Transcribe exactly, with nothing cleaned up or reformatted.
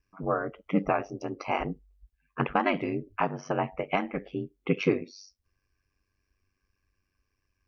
Word two thousand ten, and when I do, I will select the Enter key to choose.